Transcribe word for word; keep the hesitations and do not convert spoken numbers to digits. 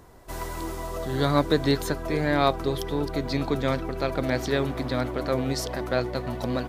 यहाँ पे देख सकते हैं आप दोस्तों कि जिनको जांच पड़ताल का मैसेज है उनकी जांच पड़ताल उन्नीस अप्रैल तक मुकम्मल